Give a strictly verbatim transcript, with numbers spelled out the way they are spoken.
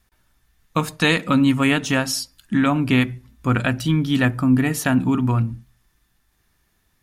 Ofte oni vojaĝas longe por atingi la kongresan urbon.